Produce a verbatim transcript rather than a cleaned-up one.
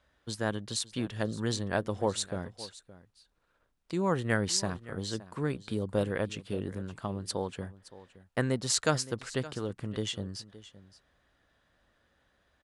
was that a dispute had risen at the Horse Guards. The ordinary sapper is a great deal better educated than the common soldier, and they discussed the particular conditions